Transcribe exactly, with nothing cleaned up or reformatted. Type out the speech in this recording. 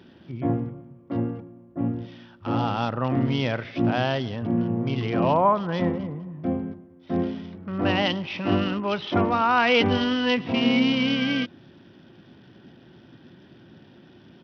Warum wir stehen Millionen Menschen, wo zweiden viel.